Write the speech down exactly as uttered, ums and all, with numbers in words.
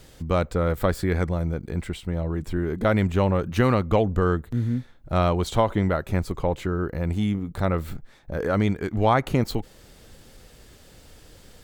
But uh, if I see a headline that interests me, I'll read through. A guy named Jonah Jonah Goldberg mm-hmm. uh, was talking about cancel culture, and he kind of, I mean, why cancel